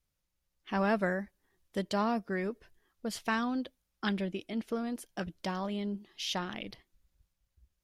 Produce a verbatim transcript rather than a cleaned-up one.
However, the Da group was found under the influence of Dalian Shide.